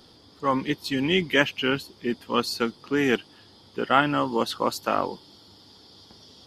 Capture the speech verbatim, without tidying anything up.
From its unique gestures it was clear the rhino was hostile.